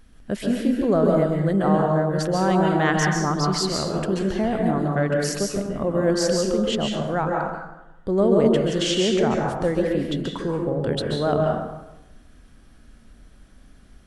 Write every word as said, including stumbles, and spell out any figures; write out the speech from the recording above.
A few feet below him, Lynn Oliver was lying on a mass of mossy soil which was apparently on the verge of slipping over a sloping shelf of rock, below which was a sheer drop of thirty feet to the cruel boulders below.